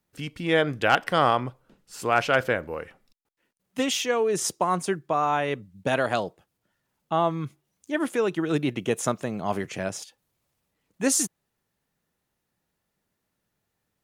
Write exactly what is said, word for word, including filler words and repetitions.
vpn.com slash ifanboy. This show is sponsored by BetterHelp. Um, you ever feel like you really need to get something off your chest? This is